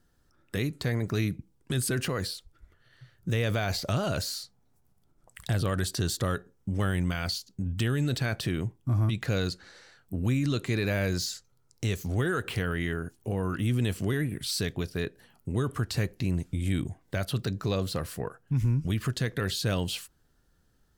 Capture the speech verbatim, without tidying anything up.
they technically, it's their choice. They have asked us as artists to start wearing masks during the tattoo uh-huh. because we look at it as if we're a carrier or even if we're sick with it, we're protecting you. That's what the gloves are for. Mm-hmm. We protect ourselves